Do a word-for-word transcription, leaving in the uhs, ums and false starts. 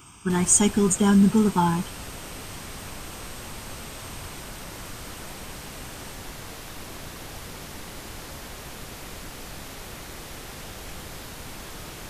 when I cycled down the boulevard.